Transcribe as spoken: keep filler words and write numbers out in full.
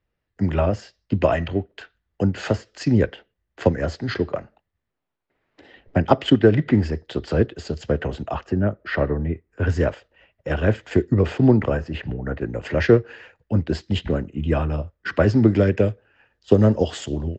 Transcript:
im Glas, die beeindruckt und fasziniert vom ersten Schluck an. Mein absoluter Lieblingssekt zurzeit ist der zweitausendachtzehner Chardonnay Reserve. Er reift für über fünfunddreißig Monate in der Flasche und ist nicht nur ein idealer Speisenbegleiter, sondern auch solo